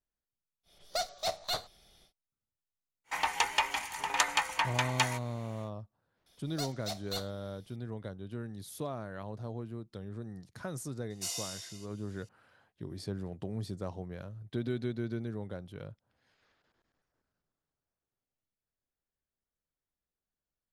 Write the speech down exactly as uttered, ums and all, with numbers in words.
啊，就那种感觉，就那种感觉，就是你算，然后他会就等于说你看似在给你算，实则就是有一些这种东西在后面。对对对对对，那种感觉。